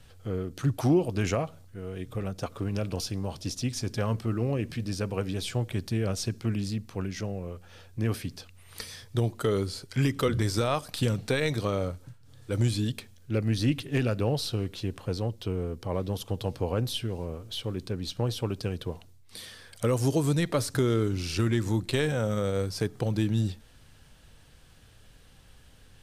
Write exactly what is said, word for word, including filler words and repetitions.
euh, plus court déjà. Euh, école intercommunale d'enseignement artistique, c'était un peu long et puis des abréviations qui étaient assez peu lisibles pour les gens euh, néophytes. Donc euh, l'école des arts qui intègre euh, la musique. La musique et la danse euh, qui est présente euh, par la danse contemporaine sur, euh, sur l'établissement et sur le territoire. Alors vous revenez parce que je l'évoquais, euh, cette pandémie